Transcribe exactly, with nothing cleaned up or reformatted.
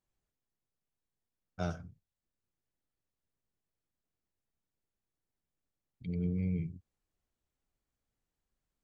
À, ừm,